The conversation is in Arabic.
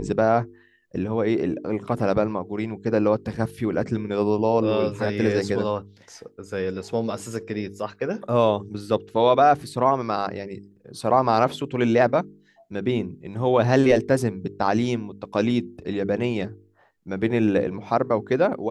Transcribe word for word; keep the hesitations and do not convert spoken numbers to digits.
زي بقى اللي هو ايه ال- القتلة بقى المأجورين وكده، اللي هو التخفي والقتل من الضلال اه والحاجات اللي زي زي اسمه كده. دوت، زي اللي اسمه مؤسس الجديد صح كده؟ اه بالظبط. فهو بقى في صراع مع يعني صراع مع نفسه طول اللعبة، ما بين ان هو هل يلتزم بالتعليم والتقاليد اليابانية ما بين ال- المحاربة وكده،